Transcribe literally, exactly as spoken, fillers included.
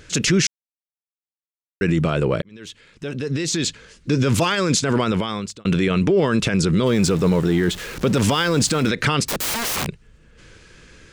Constitution, by the way. I mean, there's there, this is the, the violence, never mind the violence done to the unborn, tens of millions of them over the years, but the violence done to the Constitution